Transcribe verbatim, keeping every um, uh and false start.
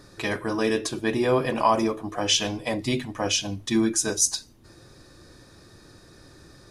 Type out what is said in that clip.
related to video and audio compression and decompression do exist.